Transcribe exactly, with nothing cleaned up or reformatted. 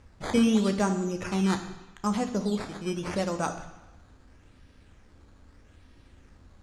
Seeing you were done when you came up, I'll have the horses ready saddled up.